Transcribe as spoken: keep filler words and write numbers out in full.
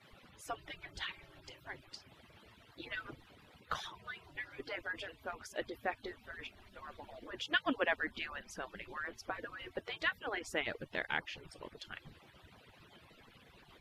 something entirely different. You know, calling neurodivergent folks a defective version of normal, which no one would ever do in so many words, by the way, but they definitely say it with their actions all the time.